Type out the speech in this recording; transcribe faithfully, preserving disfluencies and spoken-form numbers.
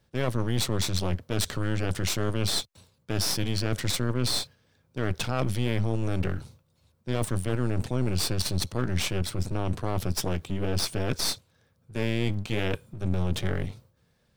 They offer resources like Best Careers After Service, Best Cities After Service. They're a top V A home lender. They offer veteran employment assistance partnerships with nonprofits like U S Vets. They get the military.